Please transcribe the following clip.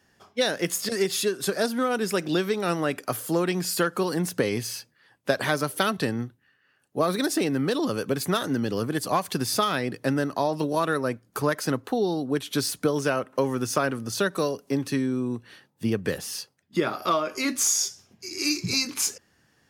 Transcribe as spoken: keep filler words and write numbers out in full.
Yeah, it's just, it's just so Esmeralda is like living on like a floating circle in space that has a fountain. Well, I was going to say in the middle of it, but it's not in the middle of it. It's off to the side, and then all the water like collects in a pool, which just spills out over the side of the circle into the abyss. Yeah, uh, it's it's